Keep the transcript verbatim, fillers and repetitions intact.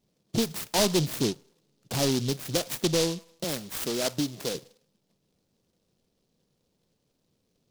pig's organ soup, curry mixed vegetable, and soya bean cake.